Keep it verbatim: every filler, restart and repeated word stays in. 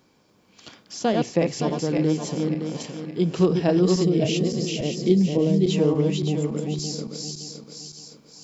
Side effects of the latter include hallucinations and involuntary movements.